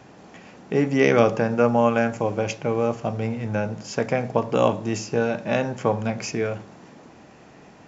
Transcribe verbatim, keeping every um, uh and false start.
A V A will tender more land for vegetable farming in the second quarter of this year and from next year